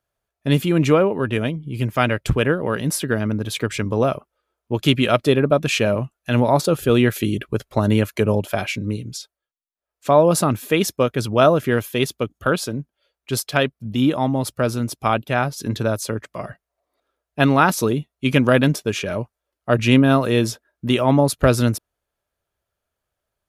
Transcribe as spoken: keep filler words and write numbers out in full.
And if you enjoy what we're doing, you can find our Twitter or Instagram in the description below. We'll keep you updated about the show, and we'll also fill your feed with plenty of good old-fashioned memes. Follow us on Facebook as well if you're a Facebook person. Just type The Almost Presidents Podcast into that search bar. And lastly, you can write into the show. Our Gmail is the almost presidents